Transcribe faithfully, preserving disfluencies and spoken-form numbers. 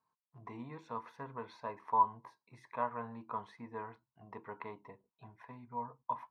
The use of server-side fonts is currently considered deprecated in favor of